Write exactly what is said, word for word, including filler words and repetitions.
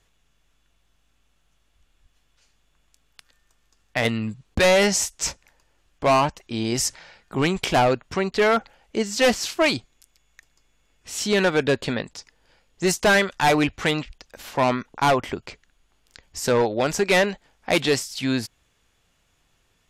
And best part is Green Cloud Printer is just free. See another document. This time I will print from Outlook. So once again, I just use